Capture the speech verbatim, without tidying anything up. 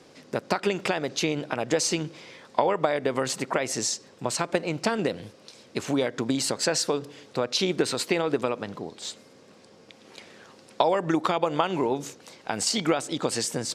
that tackling climate change and addressing our biodiversity crisis must happen in tandem if we are to be successful to achieve the Sustainable Development Goals. Our blue carbon mangrove and seagrass ecosystems